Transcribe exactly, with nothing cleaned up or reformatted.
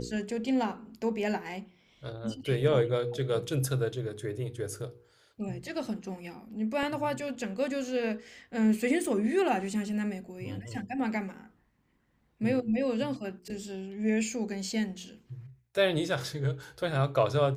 是就定了都别来。你嗯，对，要有一个这个政策的这个决定决策。对，这个很重要，你不然的话就整个就是嗯随心所欲了，就像现在美国一样，他想嗯嗯干嘛干嘛，没有嗯。没有任何就是约束跟限制。但是你想，这个突然想到搞笑